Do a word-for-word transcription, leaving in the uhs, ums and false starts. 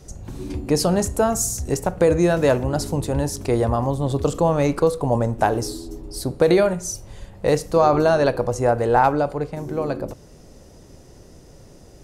que son estas, esta pérdida de algunas funciones que llamamos nosotros como médicos como mentales superiores. Esto habla de la capacidad del habla, por ejemplo, la capacidad